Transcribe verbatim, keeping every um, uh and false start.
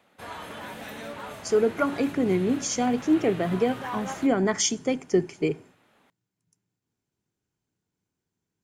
Sur le plan économique, Charles Kinkelberger en fut un architecte clé.